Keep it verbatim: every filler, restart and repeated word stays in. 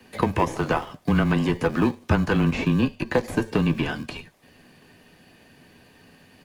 È composta da una maglietta blu, pantaloncini e calzettoni bianchi.